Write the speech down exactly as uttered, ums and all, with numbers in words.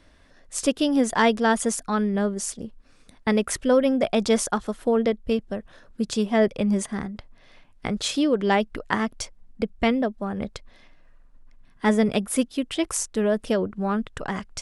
sticking his eyeglasses on nervously, and exploding the edges of a folded paper which he held in his hand. And she would like to act, depend upon it. As an executrix, Dorothea would want to act.